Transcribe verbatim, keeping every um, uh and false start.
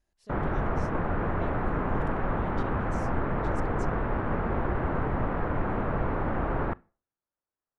Sometimes a miracle wrought by my genius, which is considered.